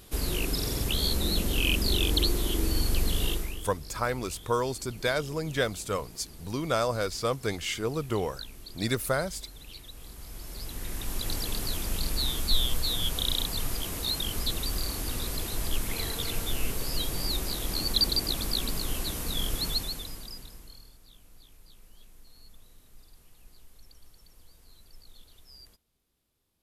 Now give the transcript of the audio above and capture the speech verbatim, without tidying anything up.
From timeless pearls to dazzling gemstones, Blue Nile has something she'll adore. Need it fast?